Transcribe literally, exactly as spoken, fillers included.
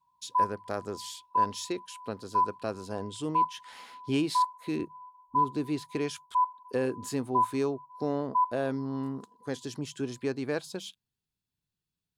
adaptadas a anos secos, plantas adaptadas a anos úmidos, e é isso que o David Crespo uh, desenvolveu com, um, com estas misturas biodiversas.